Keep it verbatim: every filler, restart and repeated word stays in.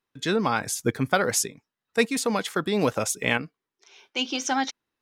legitimize the Confederacy. Thank you so much for being with us, Anne. Thank you so much.